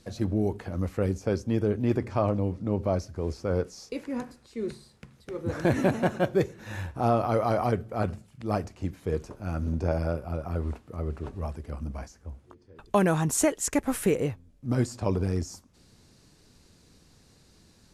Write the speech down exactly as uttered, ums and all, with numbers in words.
Actually walk, I'm afraid, so it's neither, neither car nor, nor bicycle, so it's... If you had to choose two of them. uh, I, I, I'd, I'd like to keep fit, and uh, I, I, would, I would rather go on the bicycle. Og når han selv skal på ferie. Most holidays